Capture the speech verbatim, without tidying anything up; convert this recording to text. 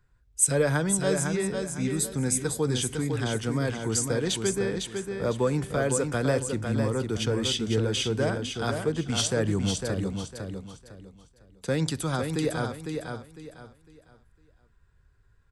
سر همین قضیه ویروس تونسته خودش تو این هرج و مرج گسترش بده و با این فرض غلط که بیمارا دچار شیگلا شدن افراد بیشتری رو مبتلا تا اینکه تو هفته